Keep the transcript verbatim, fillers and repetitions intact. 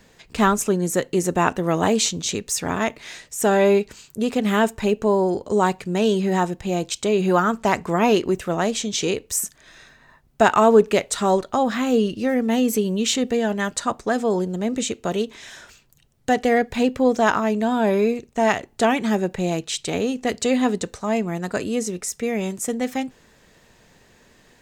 Counseling is is about the relationships, right? So you can have people like me who have a P H D who aren't that great with relationships, but I would get told, oh, hey, you're amazing. You should be on our top level in the membership body. But there are people that I know that don't have a P H D, that do have a diploma and they've got years of experience and they're fantastic.